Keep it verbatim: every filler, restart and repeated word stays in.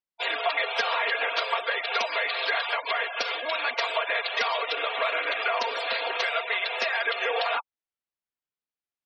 fucking die and it's my face, don't make sense to me. When the government goes and the president knows, you're gonna be dead if you wanna.